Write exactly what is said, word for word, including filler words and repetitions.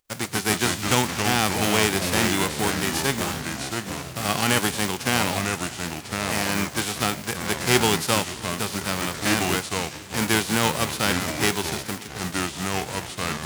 because they just don't have a way to send you a four K signal uh, on every single channel. On every single channel. And there's just not, the, the cable itself doesn't have enough bandwidth, and there's no upside to the cable system to